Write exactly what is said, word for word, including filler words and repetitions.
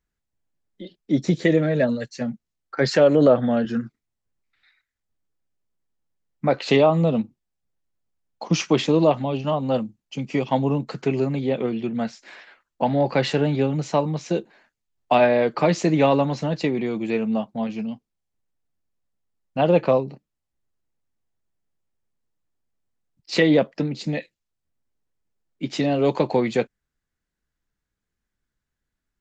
İ- İki kelimeyle anlatacağım. Kaşarlı lahmacun. Bak şeyi anlarım. Kuşbaşılı lahmacunu anlarım. Çünkü hamurun kıtırlığını ye öldürmez. Ama o kaşarın yağını salması eee, Kayseri yağlamasına çeviriyor güzelim lahmacunu. Nerede kaldı? Şey yaptım içine içine roka koyacak.